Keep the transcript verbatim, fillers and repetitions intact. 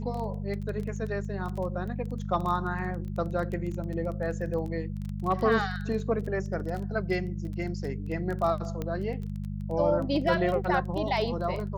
उसको एक तरीके से जैसे यहाँ पर होता है ना कि कुछ कमाना है तब जाके वीजा मिलेगा, पैसे दोगे, वहाँ पर हाँ। उस चीज को रिप्लेस कर दिया, मतलब गेम गेम से गेम में पास हो जाइए और तो वीजा मींस आपकी लाइफ है।